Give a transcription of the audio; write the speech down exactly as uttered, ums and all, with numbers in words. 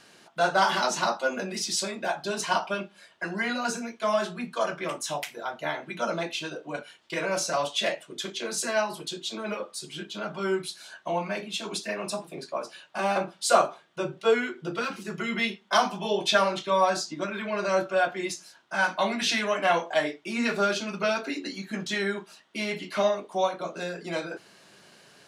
that that has happened, and this is something that does happen, and realising that, guys, we've got to be on top of our game. We've got to make sure that we're getting ourselves checked. We're touching ourselves, we're touching our nuts, we're touching our boobs, and we're making sure we're staying on top of things, guys. Um, so, the, boo the burpee, the booby, amp ball challenge, guys. You've got to do one of those burpees. Um, I'm going to show you right now a easier version of the burpee that you can do if you can't quite got the, you know, the